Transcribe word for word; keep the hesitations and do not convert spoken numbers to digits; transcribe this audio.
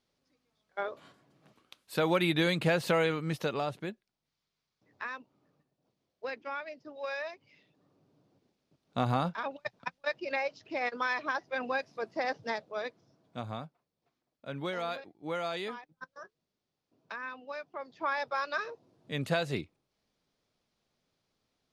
Oh. So what are you doing, Kaz? Sorry, I missed that last bit. Um, we're driving to work. Uh-huh. I work, I work in H C A N. My husband works for Test Networks. Uh-huh. And where and are where are you? Um, we're from Triabana. In Tassie?